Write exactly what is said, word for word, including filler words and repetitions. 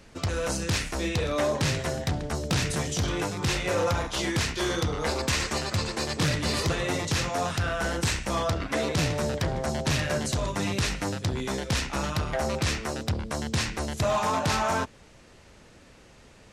Does it feel to treat me like you do? When you've laid your hands upon me and told me who you are, thought I